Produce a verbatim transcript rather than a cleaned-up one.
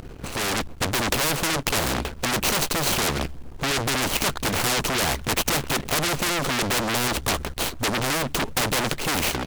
had been carefully planned, and the trusty servant, who had been instructed how to act, extracted everything from the dead man's pockets that would lead to identification.